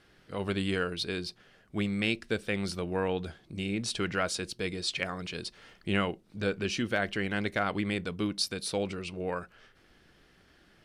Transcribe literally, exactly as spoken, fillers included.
over the years is we make the things the world needs to address its biggest challenges. You know, the, the shoe factory in Endicott, we made the boots that soldiers wore.